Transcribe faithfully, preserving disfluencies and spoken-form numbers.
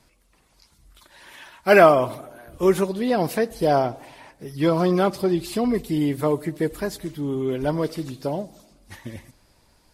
Alors, aujourd'hui, en fait, il y a, il y aura une introduction, mais qui va occuper presque tout, la moitié du temps.